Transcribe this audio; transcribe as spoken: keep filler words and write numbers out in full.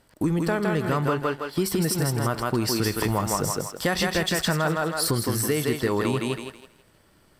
Uimitoarele lui Gumball este un desen animat cu o istorie frumoasă. Chiar și pe acest canal sunt zeci de teorii